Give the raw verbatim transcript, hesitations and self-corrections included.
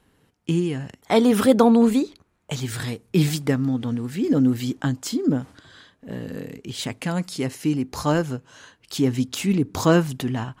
Et, euh, elle est vraie dans nos vies ? Elle est vraie, évidemment, dans nos vies, dans nos vies intimes. Euh, et chacun qui a fait les preuves, qui a vécu les preuves de la,